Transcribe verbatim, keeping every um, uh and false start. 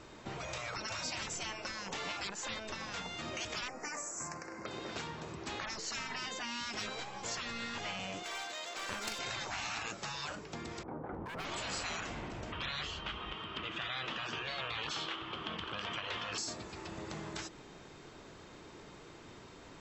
Estamos iniciando, ejerciendo diferentes profesores de gamuza, de alcohol. Vamos a hacer ver diferentes niños, los diferentes